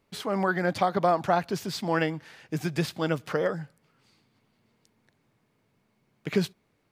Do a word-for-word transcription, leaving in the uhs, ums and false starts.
This one we're going to talk about in practice this morning is the discipline of prayer. Because